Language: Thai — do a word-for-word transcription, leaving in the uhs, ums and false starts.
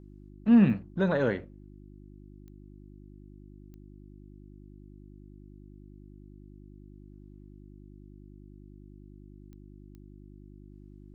อืมเรื่องอะไรเอ่ย